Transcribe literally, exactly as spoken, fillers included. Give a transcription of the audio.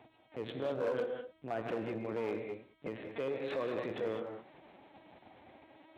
His brother, Michael G. Murray, is state solicitor.